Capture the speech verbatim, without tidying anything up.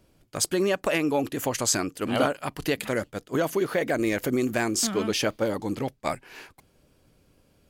Där spring ner på en gång till Första Centrum, ja. Där apoteket har öppet. Och jag får ju skägga ner för min väns skull mm. och köpa ögondroppar.